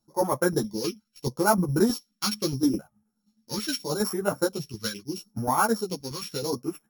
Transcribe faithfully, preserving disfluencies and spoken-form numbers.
κόμμα πέντε γκολ στο Club Brugge Aston Villa. Όσες φορές είδα φέτος του Βέλγους, μου άρεσε το ποδόσφαιρό τους